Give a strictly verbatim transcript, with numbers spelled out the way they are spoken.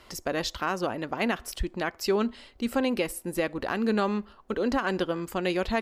Das ist bei der Straso eine Weihnachtstütenaktion, die von den Gästen sehr gut angenommen und unter anderem von der J H